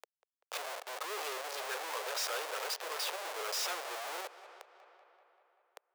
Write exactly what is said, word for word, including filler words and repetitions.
On peut réalise également à Versailles la restauration de la salle de nuit